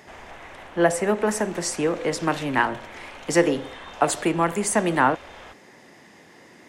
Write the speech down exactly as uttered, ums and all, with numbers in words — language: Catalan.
La seva placentació és marginal, és a dir, els primordis seminals